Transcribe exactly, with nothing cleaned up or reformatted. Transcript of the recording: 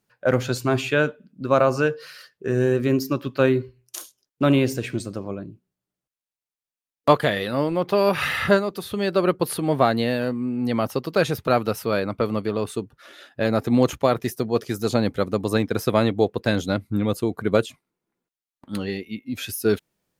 Aero szesnaście dwa razy, więc no tutaj no nie jesteśmy zadowoleni. Okej, okay, no, no, to, no to w sumie dobre podsumowanie, nie ma co, to też jest prawda, słuchaj, na pewno wiele osób na tym Watch Parties to było takie zdarzenie, prawda, bo zainteresowanie było potężne, nie ma co ukrywać i, i wszyscy